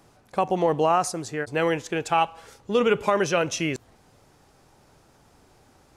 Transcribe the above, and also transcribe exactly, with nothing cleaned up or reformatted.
Couple more blossoms here. Now we're just going to top a little bit of Parmesan cheese.